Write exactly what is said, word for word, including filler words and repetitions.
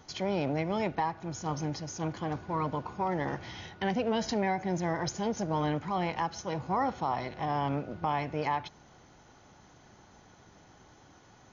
extreme. They really back themselves into some kind of horrible corner. And I think most Americans are, are sensible and probably absolutely horrified um, by the action.